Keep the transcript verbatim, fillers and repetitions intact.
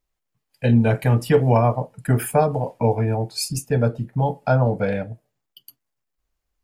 Elle n'a qu'un tiroir que Fabre oriente systématiquement à l'envers.